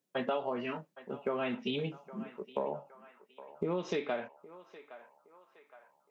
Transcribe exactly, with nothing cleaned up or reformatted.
Vai estar o Rojão, vou jogar em time, futebol. E você, cara? E você, cara?